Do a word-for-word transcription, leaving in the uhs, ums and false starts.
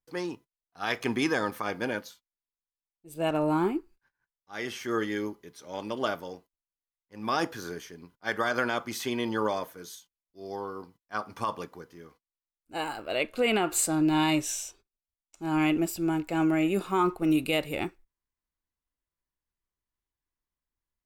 me. I can be there in five minutes. Is that a line? I assure you, it's on the level. In my position, I'd rather not be seen in your office or out in public with you. Ah, but I clean up so nice. All right, Mister Montgomery, you honk when you get here.